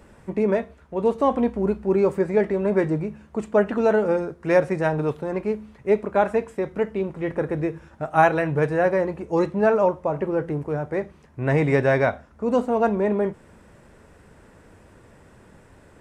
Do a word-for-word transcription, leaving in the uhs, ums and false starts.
Team है वो दोस्तों अपनी पूरी पूरी ऑफिशियल टीम नहीं भेजेगी, कुछ पर्टिकुलर प्लेयर्स ही जाएंगे दोस्तों, यानी कि एक प्रकार से एक सेपरेट टीम क्रिएट करके आयरलैंड भेजा जाएगा, यानी कि ओरिजिनल और पर्टिकुलर टीम को यहाँ पे नहीं लिया जाएगा। क्योंकि दोस्तों अगर मेन मेन